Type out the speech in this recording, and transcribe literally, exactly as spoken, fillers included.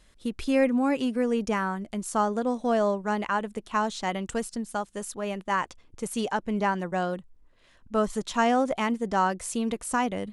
He peered more eagerly down and saw little Hoyle run out of the cowshed and twist himself this way and that to see up and down the road. Both the child and the dog seemed excited.